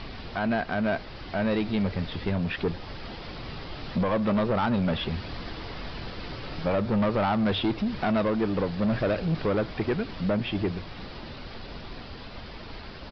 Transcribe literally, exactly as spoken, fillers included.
انا انا انا رجلي ما كانش فيها مشكله بغض النظر عن المشي، بغض النظر عن مشيتي. انا راجل ربنا خلقني اتولدت كده بمشي كده.